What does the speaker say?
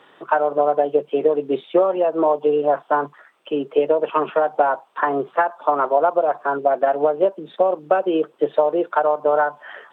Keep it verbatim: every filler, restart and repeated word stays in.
قرار دارد. اینجا تعداد بسیاری از مهاجرین هستند که تعدادشان شاید به پانصد خانواده برسند و در وضعیت بسیار بد اقتصادی قرار دارند